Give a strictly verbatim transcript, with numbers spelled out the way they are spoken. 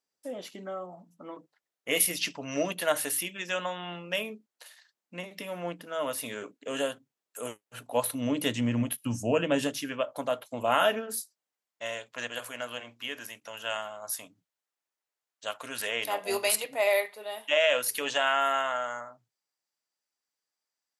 Eu acho que não, não... Esses, tipo, muito inacessíveis, eu não nem, nem tenho muito, não. Assim, eu, eu já eu gosto muito e admiro muito do vôlei, mas já tive contato com vários. É, por exemplo, já fui nas Olimpíadas, então já, assim, já cruzei. Já viu bem de perto, né? É, os que eu já...